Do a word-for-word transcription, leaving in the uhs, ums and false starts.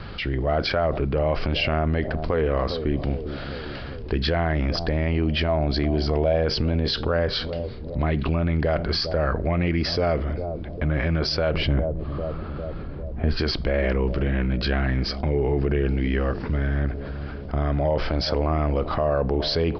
Watch out, the Dolphins trying to make the playoffs, people. The Giants, Daniel Jones, he was the last minute scratch. Mike Glennon got the start, one eighty-seven and an interception. It's just bad over there in the Giants, oh, over there in New York, man. Um, offensive line look horrible. Saquon